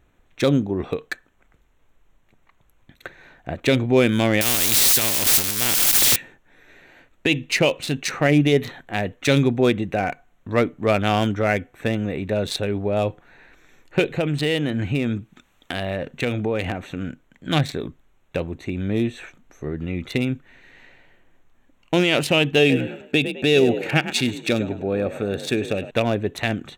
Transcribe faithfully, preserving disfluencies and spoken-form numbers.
Jungle Hook. Uh, Jungle Boy and Moriarty start off the match. Big chops are traded. Uh, Jungle Boy did that rope run arm drag thing that he does so well. Hook comes in and he and uh, Jungle Boy have some nice little double team moves for a new team. On the outside though, Big Bill catches Jungle Boy off a suicide dive attempt